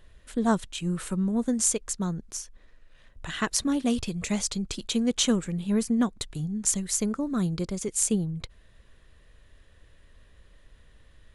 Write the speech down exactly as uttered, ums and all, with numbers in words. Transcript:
I've loved you for more than six months. Perhaps my late interest in teaching the children here has not been so single-minded as it seemed.